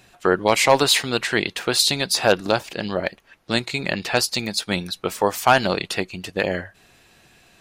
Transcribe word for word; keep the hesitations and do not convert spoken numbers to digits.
Bird watched all this from the tree, twisting its head left and right, blinking and testing its wings before finally taking to the air.